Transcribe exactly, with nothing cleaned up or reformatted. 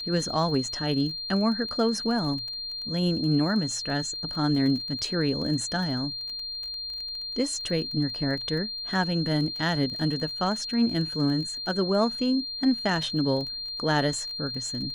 He was always tidy and wore her clothes well, laying enormous stress upon their material and style. This trait in her character having been added under the fostering influence of the wealthy and fashionable Gladys Ferguson.